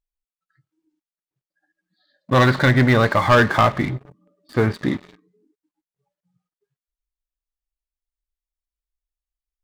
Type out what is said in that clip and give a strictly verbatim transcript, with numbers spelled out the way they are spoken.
Well, it's going to give me like a hard copy, so to speak.